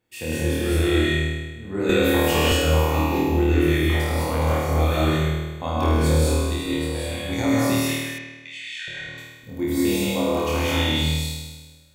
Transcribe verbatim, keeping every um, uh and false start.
Shit is really, really frustrating how people really, really don't like talk value on doing social things. We haven't seen, we've seen a lot of the Chinese